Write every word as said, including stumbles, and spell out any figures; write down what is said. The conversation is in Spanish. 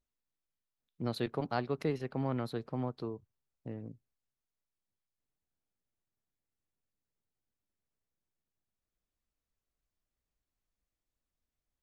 No soy como, algo que dice como no soy como tú. eh,